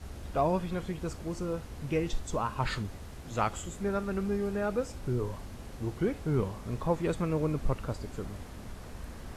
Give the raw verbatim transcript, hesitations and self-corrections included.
Da hoffe ich natürlich, das große Geld zu erhaschen. Sagst du es mir dann, wenn du Millionär bist? Ja. Wirklich? Ja. Dann kaufe ich erstmal eine Runde Podcast-Equipment.